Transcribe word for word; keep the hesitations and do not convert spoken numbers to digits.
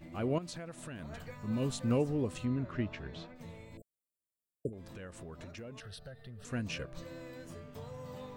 I once had a friend, the most noble of human creatures. Therefore, to judge respecting friendship.